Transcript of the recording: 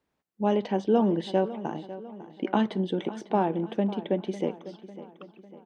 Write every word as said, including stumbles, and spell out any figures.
While it has longer shelf life, the items will expire in twenty twenty-six.